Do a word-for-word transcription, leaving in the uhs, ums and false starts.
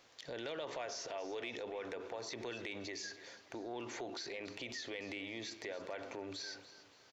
A lot of us are worried about the possible dangers to old folks and kids when they use their bathrooms.